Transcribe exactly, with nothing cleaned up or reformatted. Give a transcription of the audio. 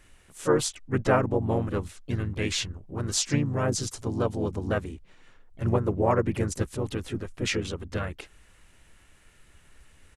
First redoubtable moment of inundation, when the stream rises to the level of the levee, and when the water begins to filter through the fissures of a dike.